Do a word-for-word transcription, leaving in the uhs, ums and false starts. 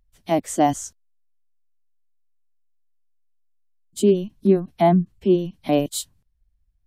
excess. G U M P H